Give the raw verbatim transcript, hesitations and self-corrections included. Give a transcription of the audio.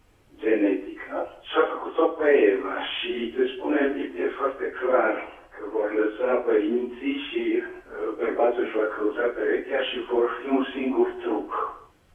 genética. Só que o top é, mas se disponível é foarte clar că vor lăsa părinții și bărbatul și făcăuța perechea și vor fi un singur trup.